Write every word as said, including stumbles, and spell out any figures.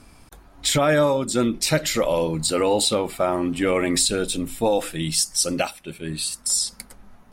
Triodes and tetraodes are also found during certain forefeasts and afterfeasts.